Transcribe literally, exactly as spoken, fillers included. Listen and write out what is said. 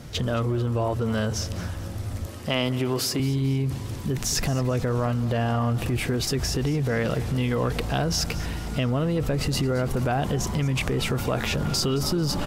to know who's involved in this. And you will see it's kind of like a rundown futuristic city, very like New York-esque. And one of the effects you see right off the bat is image-based reflection. So this is